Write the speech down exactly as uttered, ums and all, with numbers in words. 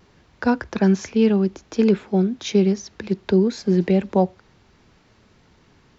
как транслировать телефон через bluetooth sberbox